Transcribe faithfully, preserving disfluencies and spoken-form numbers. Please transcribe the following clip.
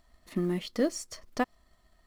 möchtest, dann